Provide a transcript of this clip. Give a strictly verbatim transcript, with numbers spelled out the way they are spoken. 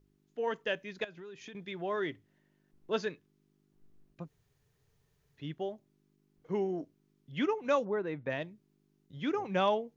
forth that these guys really shouldn't be worried. Listen, but people who you don't know where they've been, you don't know